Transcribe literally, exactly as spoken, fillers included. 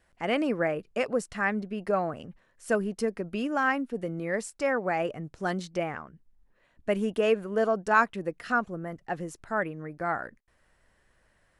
At any rate, it was time to be going, so he took a beeline for the nearest stairway and plunged down. But he gave the little doctor the compliment of his parting regard.